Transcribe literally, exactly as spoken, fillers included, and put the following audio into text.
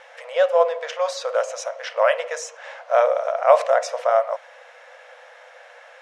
definiert worden im Beschluss, sodass das ein beschleunigtes äh, Auftragsverfahren